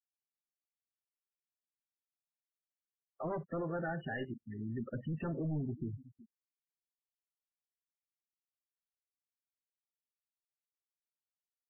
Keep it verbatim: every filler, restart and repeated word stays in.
اه افطروا غدا عشاء عادي، يعني بيبقى في كام اوبننج فيه.